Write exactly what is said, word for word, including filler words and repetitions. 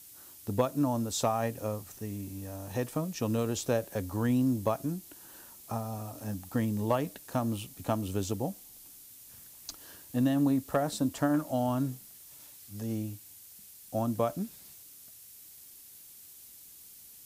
the button on the side of the uh, headphones, you'll notice that a green button uh, and green light comes becomes visible. And then we press and turn on the on button.